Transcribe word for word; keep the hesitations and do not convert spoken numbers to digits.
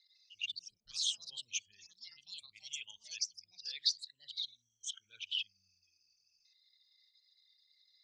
je ne sais pas, souvent, mais je vais, je vais lire en fait mon texte, parce que là, je suis